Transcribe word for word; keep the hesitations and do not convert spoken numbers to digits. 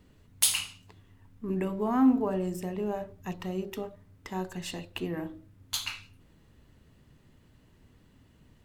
Mdogo wangu aliyezaliwa ataitwa Taka Shakira.